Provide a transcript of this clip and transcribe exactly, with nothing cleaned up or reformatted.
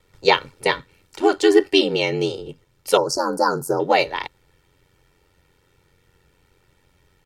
样，这样或就是避免你走向这样子的未来。